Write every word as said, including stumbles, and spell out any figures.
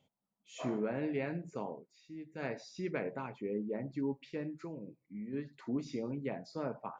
许文廉早期在西北大学研究偏重于图形演算法